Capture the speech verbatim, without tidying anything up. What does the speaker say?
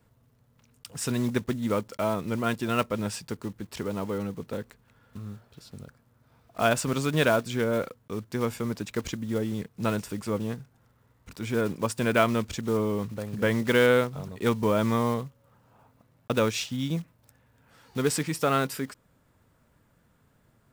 se není kde podívat a normálně ti nenapadne si to koupit třeba na Voju nebo tak. Mm, přesně tak. A já jsem rozhodně rád, že tyhle filmy teďka přibývají na Netflix hlavně, protože vlastně nedávno přibyl Banger, Banger Il Bohemo a další. Nově se chystá na Netflix